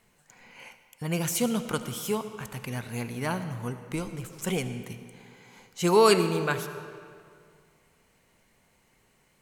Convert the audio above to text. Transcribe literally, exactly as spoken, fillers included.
La negación nos protegió hasta que la realidad nos golpeó de frente. Llegó el inimaginable.